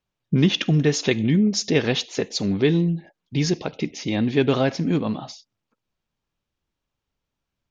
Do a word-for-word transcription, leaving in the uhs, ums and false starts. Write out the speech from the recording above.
Nicht um des Vergnügens der Rechtsetzung willen, diese praktizieren wir bereits im Übermaß.